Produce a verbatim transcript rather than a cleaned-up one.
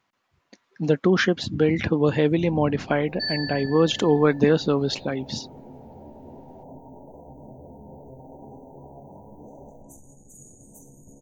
The two ships built were heavily modified and diverged over their service lives.